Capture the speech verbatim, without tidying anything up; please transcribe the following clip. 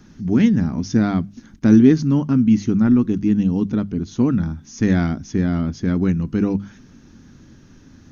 buena, o sea, tal vez no ambicionar lo que tiene otra persona sea, sea, sea bueno, pero